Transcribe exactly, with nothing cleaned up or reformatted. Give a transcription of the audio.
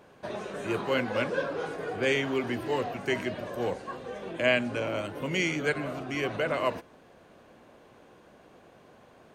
the appointment, they will be forced to take it to court. And uh, for me, that would be a better option.